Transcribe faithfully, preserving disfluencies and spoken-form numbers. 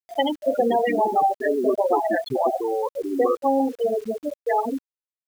Finish with another one. There's one is Missus Jones.